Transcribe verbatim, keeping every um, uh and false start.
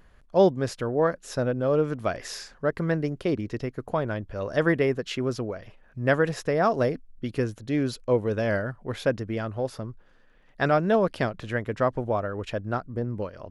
Old Mister Worrett sent a note of advice, recommending Katie to take a quinine pill every day that she was away, never to stay out late, because the dews over there were said to be unwholesome, and on no account to drink a drop of water which had not been boiled.